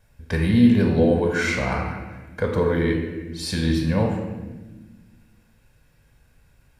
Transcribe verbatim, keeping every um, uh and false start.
три лиловых шара, которые Селезнев